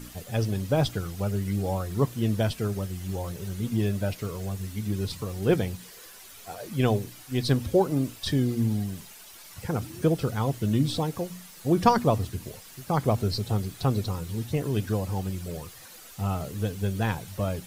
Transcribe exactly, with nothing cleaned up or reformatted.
As an investor, whether you are a rookie investor, whether you are an intermediate investor, or whether you do this for a living, uh, you know, it's important to kind of filter out the news cycle. And we've talked about this before. We've talked about this a tons of, tons of times. We can't really drill it home anymore uh, than, than that. But